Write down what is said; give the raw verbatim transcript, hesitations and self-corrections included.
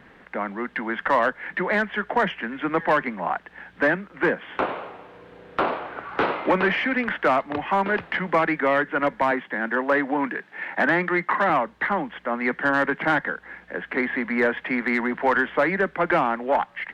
en route to his car to answer questions in the parking lot. Then this. When the shooting stopped, Muhammad, two bodyguards, and a bystander lay wounded. An angry crowd pounced on the apparent attacker as K C B S T V reporter Saida Pagan watched.